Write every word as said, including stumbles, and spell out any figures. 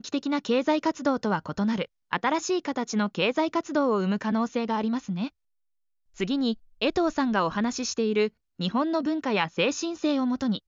期的な経済活動とは異なる新しい形の経済活動を生む可能性がありますね。次に江藤さんがお話ししている日本の文化や精神性をもとに